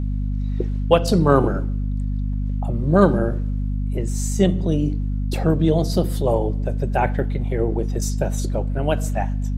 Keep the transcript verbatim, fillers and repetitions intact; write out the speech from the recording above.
What's a murmur? A murmur is simply turbulence of flow that the doctor can hear with his stethoscope. Now what's that?